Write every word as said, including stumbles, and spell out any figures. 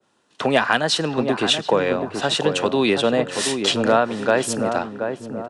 동의 안 하시는 분도 계실 거예요. 사실은 저도 예전에 긴가민가 했습니다.